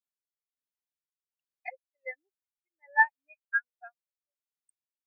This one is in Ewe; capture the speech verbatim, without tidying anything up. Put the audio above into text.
Esi le nuɖusi me la nye aŋgba ƒoɖi.